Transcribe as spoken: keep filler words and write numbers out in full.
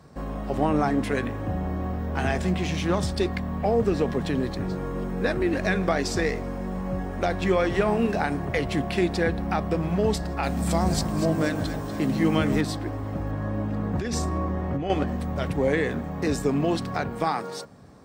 of online training. And I think you should just take all those opportunities. Let me end by saying that you are young and educated at the most advanced moment in human history. This moment that we're in is the most advanced.